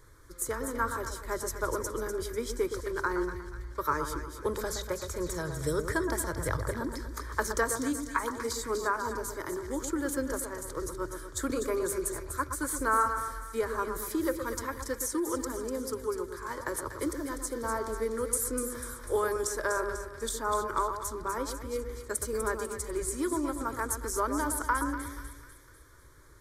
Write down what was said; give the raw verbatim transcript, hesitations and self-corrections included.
Soziale Nachhaltigkeit ist bei uns unheimlich wichtig in allen Bereichen. Und was steckt hinter Wirken? Das hatten Sie auch genannt. Also das liegt eigentlich schon daran, dass wir eine Hochschule sind. Das heißt, unsere Studiengänge sind sehr praxisnah. Wir haben viele Kontakte zu Unternehmen, sowohl lokal als auch international, die wir nutzen. Und ähm, wir schauen auch zum Beispiel das Thema Digitalisierung noch mal ganz besonders an.